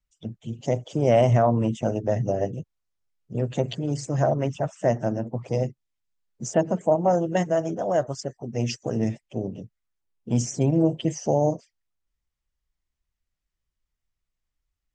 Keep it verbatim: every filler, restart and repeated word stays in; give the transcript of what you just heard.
O que que é que é realmente a liberdade e o que é que isso realmente afeta, né? Porque, de certa forma, a liberdade não é você poder escolher tudo, e sim o que for,